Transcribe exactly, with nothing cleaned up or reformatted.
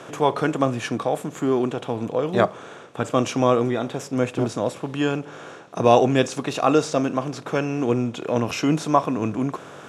Tor könnte man sich schon kaufen für unter tausend Euro, ja. falls man schon mal irgendwie antesten möchte, ein bisschen ja. ausprobieren. Aber um jetzt wirklich alles damit machen zu können und auch noch schön zu machen und un